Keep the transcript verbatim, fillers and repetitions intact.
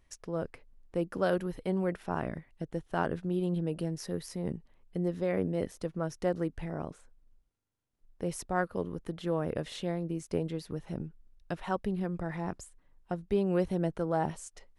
look, they glowed with inward fire at the thought of meeting him again so soon, in the very midst of most deadly perils. They sparkled with the joy of sharing these dangers with him, of helping him perhaps, of being with him at the last,